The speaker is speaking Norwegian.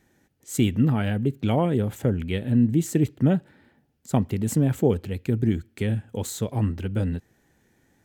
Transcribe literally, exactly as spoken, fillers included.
Siden har jeg blitt glad i å følge en viss rytme, samtidig som jeg foretrekker å bruke også andre bønner.